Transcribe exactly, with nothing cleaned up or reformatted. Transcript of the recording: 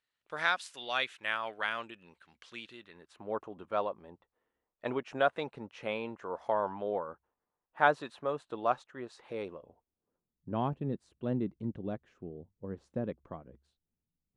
Perhaps the life now rounded and completed in its mortal development, and which nothing can change or harm more, has its most illustrious halo, not in its splendid intellectual or aesthetic products,